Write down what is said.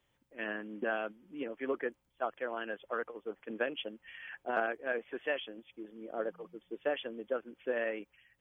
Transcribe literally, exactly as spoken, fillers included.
And, uh, you know, if you look at South Carolina's Articles of Convention, uh, uh, secession, excuse me, Articles of Secession, it doesn't say